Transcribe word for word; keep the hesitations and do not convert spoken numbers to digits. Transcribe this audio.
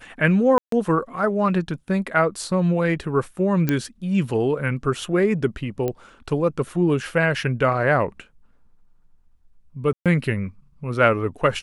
And moreover, I wanted to think out some way to reform this evil and persuade the people to let the foolish fashion die out. But thinking was out of the question.